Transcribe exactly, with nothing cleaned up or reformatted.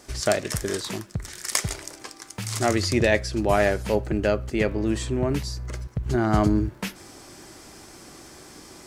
Excited for this one. Obviously the X and Y, I've opened up the Evolution ones. Um,